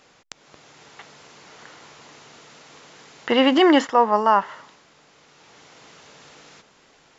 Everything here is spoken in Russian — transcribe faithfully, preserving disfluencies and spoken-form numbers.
переведи мне слово love